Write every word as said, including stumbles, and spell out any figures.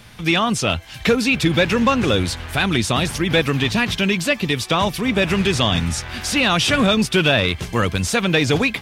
The answer. Cozy two-bedroom bungalows, family-size three-bedroom detached and executive-style three-bedroom designs. See our show homes today. We're open seven days a week,